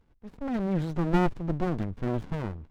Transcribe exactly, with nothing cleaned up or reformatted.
This man uses the loft of the building for his home.